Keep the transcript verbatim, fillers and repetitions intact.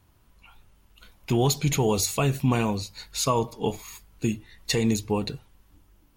The hospital was five miles south of the Chinese border.